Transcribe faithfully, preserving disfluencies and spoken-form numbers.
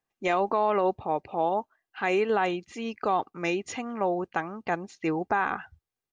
有個老婆婆喺荔枝角美清路等緊小巴